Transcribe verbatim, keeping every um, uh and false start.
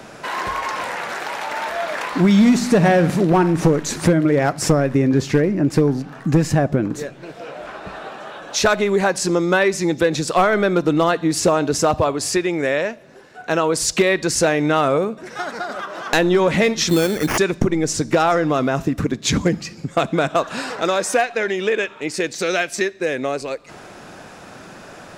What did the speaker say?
We used to have one foot firmly outside the industry until this happened. Yeah. Chuggy, we had some amazing adventures. I remember the night you signed us up, I was sitting there and I was scared to say no. And your henchman, instead of putting a cigar in my mouth, he put a joint in my mouth. And I sat there and he lit it. And he said, "So that's it then?" And I was like...